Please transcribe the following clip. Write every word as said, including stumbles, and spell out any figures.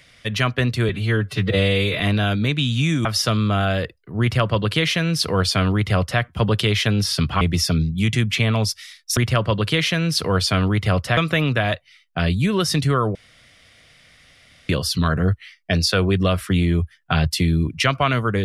jump into it here today. And uh, maybe you have some uh, retail publications or some retail tech publications, some maybe some YouTube channels, some retail publications or some retail tech, something that uh, you listen to or feel smarter. And so we'd love for you uh, to jump on over to